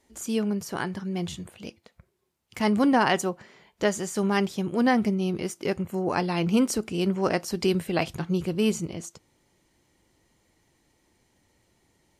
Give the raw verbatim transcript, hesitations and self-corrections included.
Beziehungen zu anderen Menschen pflegt. Kein Wunder also, dass es so manchem unangenehm ist, irgendwo allein hinzugehen, wo er zudem vielleicht noch nie gewesen ist.